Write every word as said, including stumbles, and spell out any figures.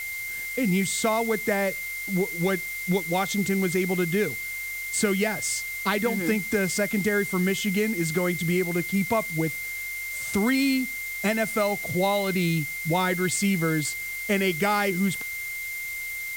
And you saw what that what what Washington was able to do. So yes, I don't mm-hmm. think the secondary for Michigan is going to be able to keep up with three N F L quality wide receivers and a guy who's